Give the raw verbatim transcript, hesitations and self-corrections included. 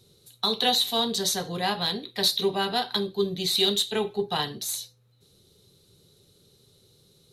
Altres fonts asseguraven que es trobava en condicions preocupants.